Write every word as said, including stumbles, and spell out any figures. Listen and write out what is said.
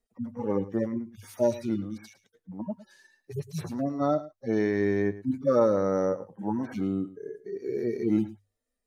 portem fácil, ¿no? Esta semana eh, pinta, por lo menos el, el